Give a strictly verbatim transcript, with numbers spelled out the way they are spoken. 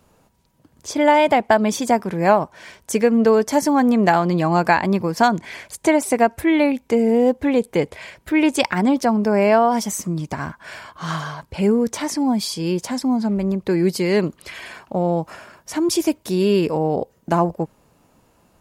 신라의 달밤을 시작으로요. 지금도 차승원님 나오는 영화가 아니고선 스트레스가 풀릴 듯 풀릴 듯 풀리지 않을 정도예요 하셨습니다. 아, 배우 차승원 씨, 차승원 선배님 또 요즘 어 삼시세끼 어 나오고